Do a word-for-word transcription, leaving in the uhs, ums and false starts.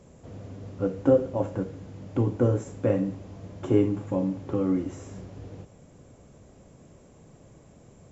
a third of the total spend came from tourists